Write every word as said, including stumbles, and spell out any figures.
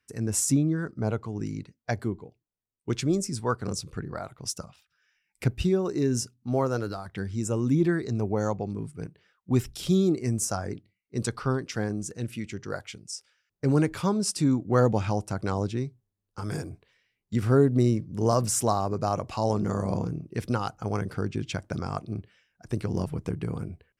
and the senior medical lead at Google, which means he's working on some pretty radical stuff. Kapil is more than a doctor. He's a leader in the wearable movement with keen insight into current trends and future directions. And when it comes to wearable health technology, I'm in. You've heard me love slob about Apollo Neuro, and if not, I want to encourage you to check them out, and I think you'll love what they're doing.